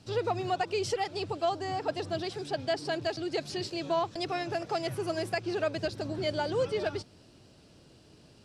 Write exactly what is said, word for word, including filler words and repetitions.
Że pomimo takiej średniej pogody, chociaż zdążyliśmy przed deszczem, też ludzie przyszli, bo nie powiem, ten koniec sezonu jest taki, że robię też to głównie dla ludzi, żeby